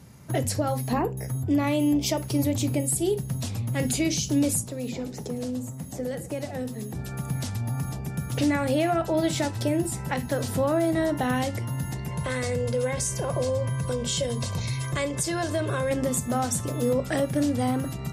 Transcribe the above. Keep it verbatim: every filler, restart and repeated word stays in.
a twelve pack, nine Shopkins which you can see, and two mystery Shopkins. So let's get it open. Now here are all the Shopkins. I've put four in a bag and the rest are all unsure. And two of them are in this basket. We will open them